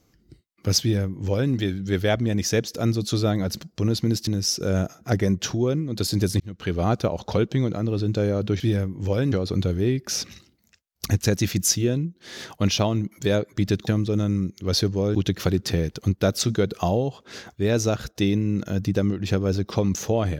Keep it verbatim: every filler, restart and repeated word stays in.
Was wir wollen, wir, wir werben ja nicht selbst an sozusagen als Bundesministerium ist äh, Agenturen und das sind jetzt nicht nur private, auch Kolping und andere sind da ja durch. Wir wollen ja aus unterwegs zertifizieren und schauen, wer bietet, sondern was wir wollen, gute Qualität. Und dazu gehört auch, wer sagt denen, die da möglicherweise kommen, vorher.